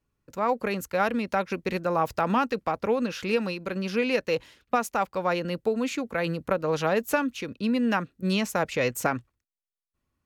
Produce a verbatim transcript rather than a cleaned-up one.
Литва украинской армии также передала автоматы, патроны, шлемы и бронежилеты. Поставка военной помощи Украине продолжается. Чем именно, не сообщается.